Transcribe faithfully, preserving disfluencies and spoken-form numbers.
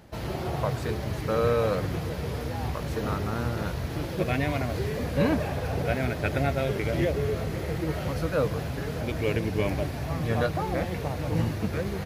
Vaksin booster, vaksin anak. Kotanya mana mas? Hmm? Kotanya mana? Jateng atau D K I? Maksudnya apa? Untuk dua ribu dua puluh empat. Ya enggak tahu.